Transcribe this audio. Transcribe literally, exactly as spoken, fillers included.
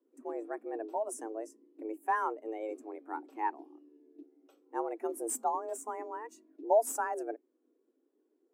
twenty's recommended bolt assemblies can be found in the eighty twenty product catalog. Now when it comes to installing the slam latch, both sides of it